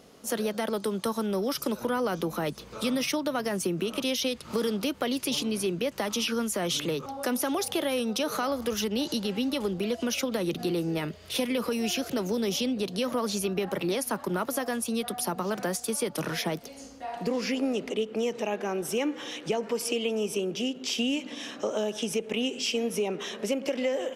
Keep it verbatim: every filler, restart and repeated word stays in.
Сырьядарладум тоғынны ушқын құрала дұғайд. Ені шолды ваган зембе керешет, вырынды полицейшіні зембе тачы шығынса ішлет. Комсомольский районде халық дружины игебінде вұн билік маршулда ергеленне. Херлі хойушықны вұны жин ерге құрал жезембе бірле сакуна бізаган сене тұпсабаларда стесе тұрышад. Дружинник ретне тұраган зем, ял поселені зенжи чи хизепри шин зем. Бізем түрлі